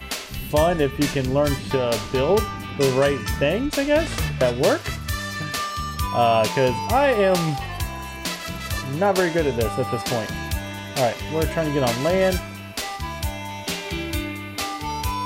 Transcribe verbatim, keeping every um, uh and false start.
fun if you can learn to build the right things, I guess, that work. Because uh, I am not very good at this at this point. Alright, we're trying to get on land.